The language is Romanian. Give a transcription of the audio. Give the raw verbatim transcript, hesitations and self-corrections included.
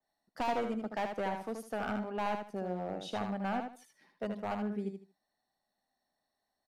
care, din păcate, a fost anulat și amânat pentru anul viitor.